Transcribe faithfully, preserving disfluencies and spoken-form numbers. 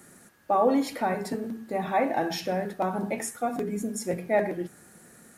Baulichkeiten der Heilanstalt waren extra für diesen Zweck hergerichtet.